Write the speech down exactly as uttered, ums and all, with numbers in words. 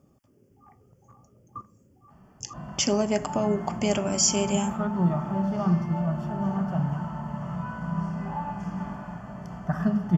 Человек паук первая серия.